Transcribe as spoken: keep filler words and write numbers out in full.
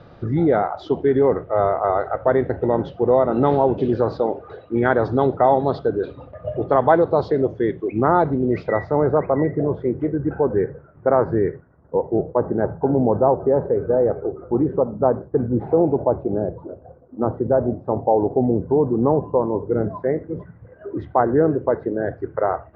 via superior a, a quarenta quilômetros por hora, não há utilização em áreas não calmas. Quer dizer, o trabalho está sendo feito na administração exatamente no sentido de poder trazer o, o patinete como modal, que essa é a ideia, por, por isso a da distribuição do patinete, né, na cidade de São Paulo como um todo, não só nos grandes centros, espalhando o patinete para